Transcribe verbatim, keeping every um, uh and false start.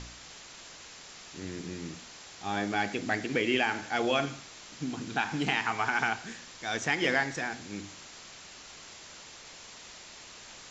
ừ, ừ. Rồi mà bạn chuẩn bị đi làm, à quên mình làm nhà mà. Rồi sáng giờ ăn sao? Ừ.